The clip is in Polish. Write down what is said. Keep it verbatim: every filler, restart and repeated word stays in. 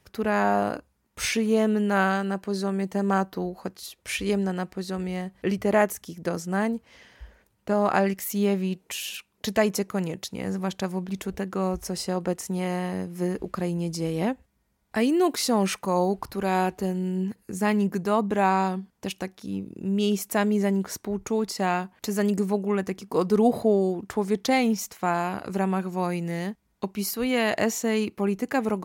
która przyjemna na poziomie tematu, choć przyjemna na poziomie literackich doznań, to Aleksiejewicz czytajcie koniecznie, zwłaszcza w obliczu tego, co się obecnie w Ukrainie dzieje. A inną książką, która ten zanik dobra, też taki miejscami zanik współczucia, czy zanik w ogóle takiego odruchu człowieczeństwa w ramach wojny, opisuje esej Polityka